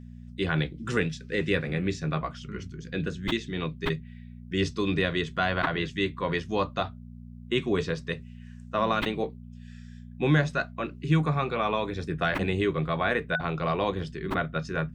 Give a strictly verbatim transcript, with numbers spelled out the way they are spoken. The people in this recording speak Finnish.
ihan niin kuin Grinch, ei tietenkään missään tapauksessa pystyisi. Entäs viisi minuuttia, viisi tuntia, viisi päivää, viisi viikkoa, viisi vuotta, ikuisesti. Tavallaan niin kuin, mun mielestä on hiukan hankalaa loogisesti, tai ei niin hiukankaan, vaan erittäin hankalaa loogisesti ymmärtää sitä, että